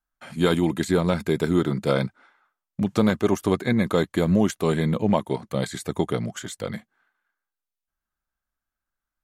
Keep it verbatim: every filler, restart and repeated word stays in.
ja julkisia lähteitä hyödyntäen, mutta ne perustuvat ennen kaikkea muistoihin omakohtaisista kokemuksistani.